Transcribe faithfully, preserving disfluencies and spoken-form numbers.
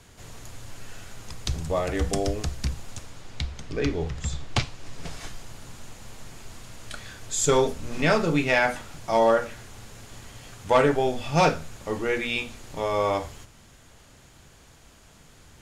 variable labels. So now that we have our variable H U D already uh,